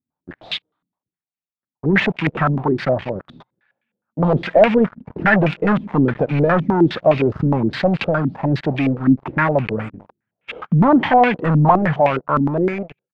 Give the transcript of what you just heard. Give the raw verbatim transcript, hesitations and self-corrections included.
Worship requires our hearts. Almost every kind of instrument that measures other things sometimes has to be recalibrated. Your heart and my heart are made